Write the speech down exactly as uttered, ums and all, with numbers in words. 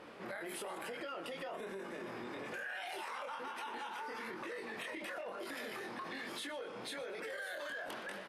That's strong. Keep going, keep going. Keep going. Chew it, chew it.